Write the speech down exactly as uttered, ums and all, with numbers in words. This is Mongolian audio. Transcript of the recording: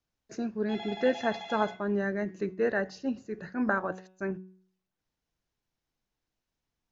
ажлын хүрээнд мэдээлэл харилцаа холбооны агентлаг дээр ажлын хэсэг дахин байгуулагдсан.